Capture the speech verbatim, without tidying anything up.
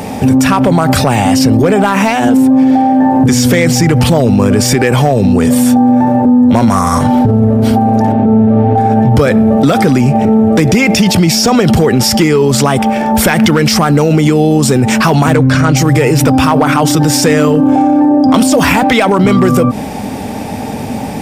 the top of my class. And what did I have? This fancy diploma to sit at home with my mom. But luckily, they did teach me some important skills like factoring trinomials and how mitochondria is the powerhouse of the cell. I'm so happy I remember the